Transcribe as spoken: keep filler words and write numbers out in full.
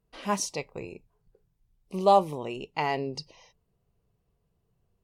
fantastically lovely and